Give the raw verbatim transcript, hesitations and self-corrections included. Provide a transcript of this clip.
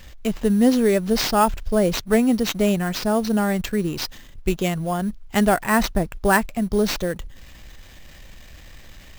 if the misery of this soft place bring in disdain ourselves and our entreaties, began one, and our aspect black and blistered,